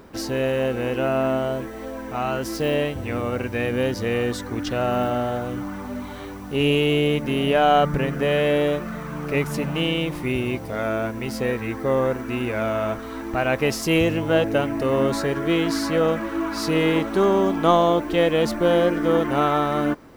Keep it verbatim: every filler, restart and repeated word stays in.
Perseverar, al Señor debes escuchar y de aprender qué significa misericordia, para qué sirve tanto servicio si tú no quieres perdonar.